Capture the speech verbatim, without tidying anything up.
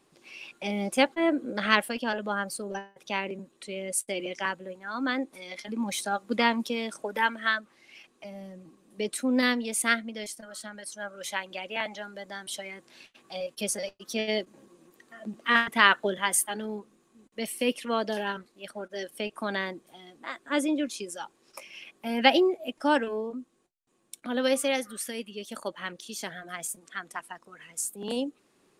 طبق حرفایی که حالا با هم صحبت کردیم توی سری قبل و اینا، من خیلی مشتاق بودم که خودم هم بتونم یه سهمی داشته باشم، بتونم روشنگری انجام بدم، شاید کسایی که تعقل هستن و به فکر وادارم یه خورده فکر کنن از اینجور چیزا. و این کار رو حالا با یه سری از دوستای دیگه که خب هم کیش هم هستیم، هم تفکر هستیم،